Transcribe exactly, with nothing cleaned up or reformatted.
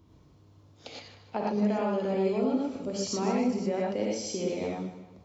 адмиралы районов восьмая девятая серия